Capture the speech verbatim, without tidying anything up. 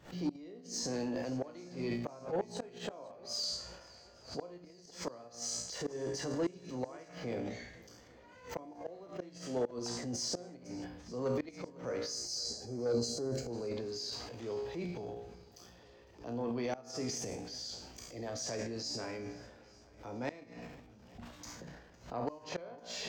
he is and, and what he did, but also show us what it is for us to, to lead like him from all of these laws concerning the Levitical priests, who are the spiritual leaders of your people. And Lord, we ask these things in our Saviour's name. Amen. Uh, well, church,